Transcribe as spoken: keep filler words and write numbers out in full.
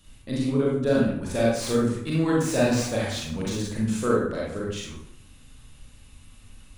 and he would have done it with that sort of inward satisfaction which is conferred by virtue.